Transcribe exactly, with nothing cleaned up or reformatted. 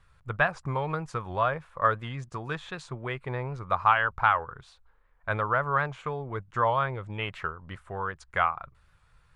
The best moments of life are these delicious awakenings of the higher powers, and the reverential withdrawing of nature before its God.